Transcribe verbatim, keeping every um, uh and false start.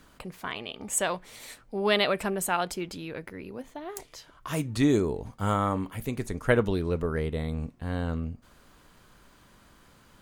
confining. So when it would come to solitude, do you agree with that? I do. Um, I think it's incredibly liberating. Um,